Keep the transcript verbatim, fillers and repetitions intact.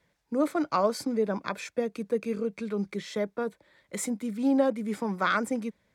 Nur von außen wird am Absperrgitter gerüttelt und gescheppert. Es sind die Wiener, die wie vom Wahnsinn